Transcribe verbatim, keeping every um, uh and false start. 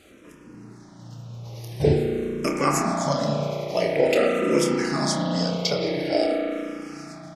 Apart from calling, my daughter, who was in the house with me, and telling her